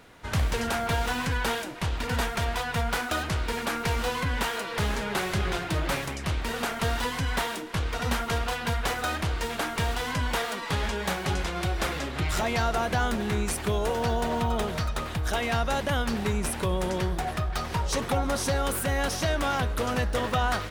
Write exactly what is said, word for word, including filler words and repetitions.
חייב אדם לזכור, חייב אדם לזכור שכל מה שעושה השם הכל לטובה.